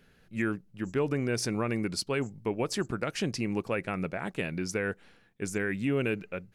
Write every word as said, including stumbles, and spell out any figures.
you're you're building this and running the display, but what's your production team look like on the back end? Is there is there you and a, a